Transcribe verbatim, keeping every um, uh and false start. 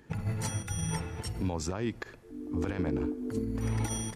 Mozaik vremena.